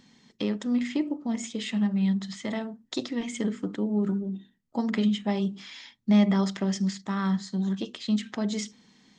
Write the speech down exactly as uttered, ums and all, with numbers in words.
Eu também fico com esse questionamento. Será o que que vai ser do futuro? Como que a gente vai, né, dar os próximos passos? O que que a gente pode